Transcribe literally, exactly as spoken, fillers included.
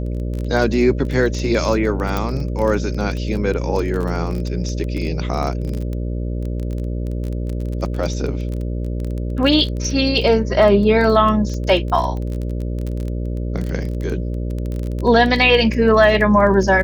Now, do you prepare tea all year round, or is it not humid all year round and sticky and hot and oppressive? Sweet tea is a year-long staple. Okay, good. Lemonade and Kool-Aid are more reserved